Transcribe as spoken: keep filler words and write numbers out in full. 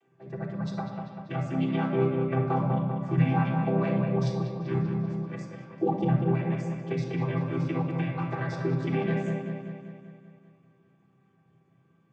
いただきました。安来アート中野ふれあい公園をしのじゅうです。大きな公園です。景色もよく広くて新しく綺麗です。